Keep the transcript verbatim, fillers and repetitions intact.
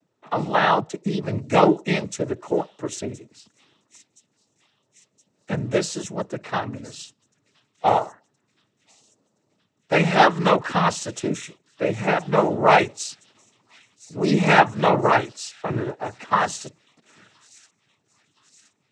allowed to even go into the court proceedings. And this is what the communists are. They have no constitution. They have no rights. We have no rights under a constitution.